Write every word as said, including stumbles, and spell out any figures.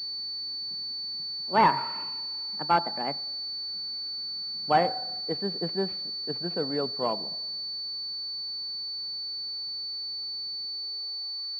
Well, about that, right? Why is this? Is this? Is this a real problem?